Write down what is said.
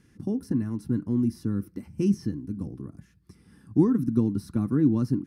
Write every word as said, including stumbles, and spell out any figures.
Polk's announcement only served to hasten the gold rush. Word of the gold discovery wasn't